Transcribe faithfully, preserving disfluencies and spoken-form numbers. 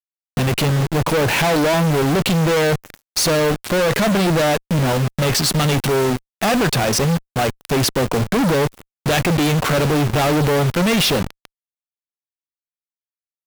and it can record how long you're looking there. So for a company that, you know, makes its money through advertising, like Facebook or Google, that can be incredibly valuable information.